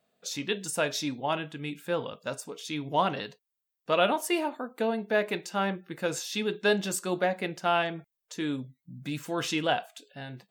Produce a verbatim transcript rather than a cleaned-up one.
She did decide she wanted to meet Philip. That's what she wanted. But I don't see how her going back in time, because she would then just go back in time to before she left. And